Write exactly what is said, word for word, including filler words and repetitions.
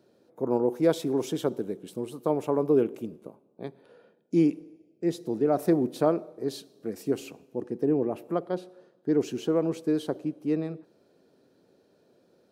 Cronología siglo seis antes de Cristo. Nosotros estamos hablando del quinto. ¿eh? Y esto de la cebuchal es precioso, porque tenemos las placas, pero si observan ustedes aquí tienen